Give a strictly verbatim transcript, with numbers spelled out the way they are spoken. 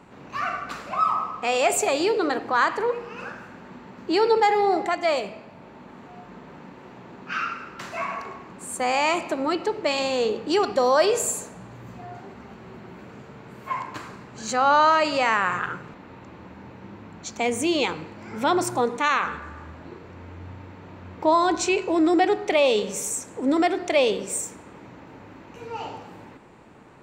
É esse aí, o número quatro? E o número um, cadê? Certo, muito bem. E o dois? Joia! Estezinha, vamos contar? Conte o número três. O número três.